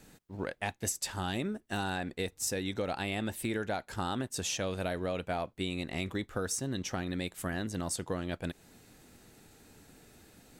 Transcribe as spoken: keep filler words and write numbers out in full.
at this time. Um, it's uh, you go to I am a theater dot com. It's a show that I wrote about being an angry person and trying to make friends, and also growing up in